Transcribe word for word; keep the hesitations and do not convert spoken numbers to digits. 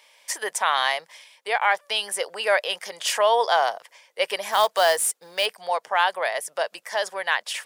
Most of the time, there are things that we are in control of that can help us make more progress. But because we're not